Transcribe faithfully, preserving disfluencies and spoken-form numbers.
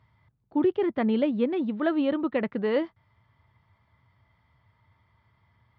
குடிக்கிற தண்ணில என்ன இவ்வளவு எறும்பு கிடக்குது?